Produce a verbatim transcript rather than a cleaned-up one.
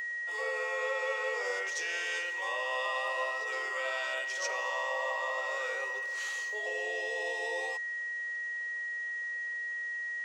Virgin Mother and Child, oh.